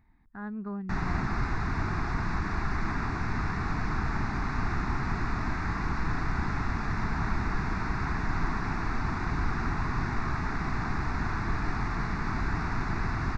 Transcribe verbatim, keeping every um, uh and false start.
I'm going to